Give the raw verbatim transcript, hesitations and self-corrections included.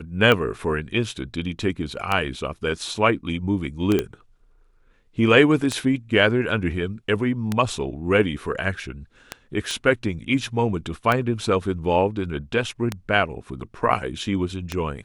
But never for an instant did he take his eyes off that slightly moving lid. He lay with his feet gathered under him, every muscle ready for action, expecting each moment to find himself involved in a desperate battle for the prize he was enjoying.